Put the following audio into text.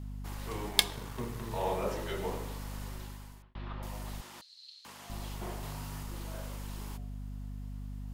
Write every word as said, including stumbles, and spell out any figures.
Oh, that's a good one.